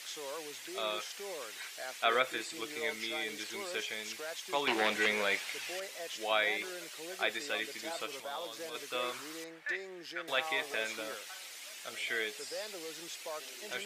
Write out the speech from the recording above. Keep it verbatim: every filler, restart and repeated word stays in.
was being uh, restored after Aref is looking at me in the Zoom session, probably wondering like why I decided to do such a long, but um, I like it, and uh, I'm sure it's. I'm